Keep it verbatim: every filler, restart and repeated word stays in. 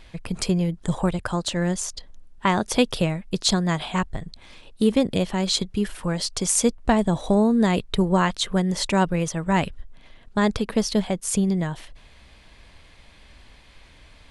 continued the horticulturist. I'll take care it shall not happen, even if I should be forced to sit by the whole night to watch when the strawberries are ripe. Monte Cristo had seen enough.